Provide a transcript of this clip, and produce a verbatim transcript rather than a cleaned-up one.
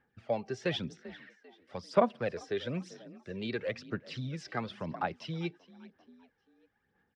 informed decisions. For software decisions, the needed expertise comes from I T,